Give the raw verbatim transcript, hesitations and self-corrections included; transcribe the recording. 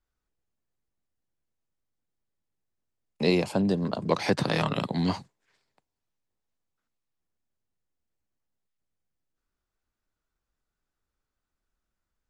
ايه يا فندم، براحتها يعني يا امه.